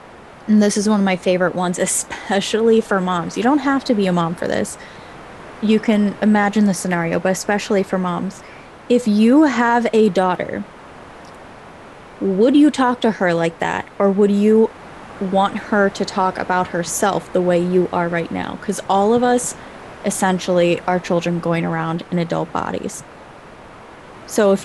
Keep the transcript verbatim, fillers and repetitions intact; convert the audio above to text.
And this is one of my favorite ones, especially for moms. You don't have to be a mom for this. You can imagine the scenario, but especially for moms. If you have a daughter, would you talk to her like that? Or would you want her to talk about herself the way you are right now? Because all of us, essentially, are children going around in adult bodies. So if